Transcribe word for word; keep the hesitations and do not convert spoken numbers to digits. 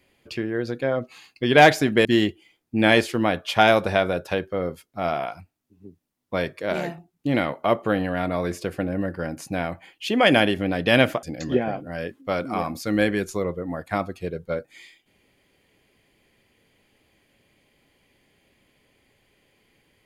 two years ago. It could actually be nice for my child to have that type of uh, like, uh, yeah. you know, upbringing around all these different immigrants. Now, she might not even identify as an immigrant, yeah. right? But yeah. um, so maybe it's a little bit more complicated, but